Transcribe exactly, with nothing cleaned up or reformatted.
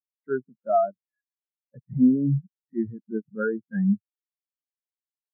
Church of God attaining to this very thing.